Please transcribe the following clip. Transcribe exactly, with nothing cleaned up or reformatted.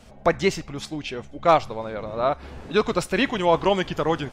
по десять плюс случаев у каждого, наверное, да. Идет какой-то старик, у него огромные какие-то родинки.